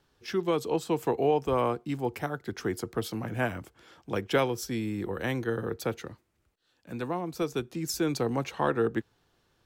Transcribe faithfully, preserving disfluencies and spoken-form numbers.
Tshuva is also for all the evil character traits a person might have, like jealousy or anger, et cetera. And the Rambam says that these sins are much harder